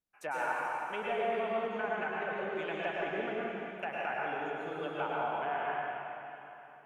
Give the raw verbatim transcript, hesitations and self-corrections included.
จะไม่ได้เพิ่มขึ้นมากนักในทุกปีหลังจากปีที่มันแตกต่างกันเลยคือเงินหลักออกมา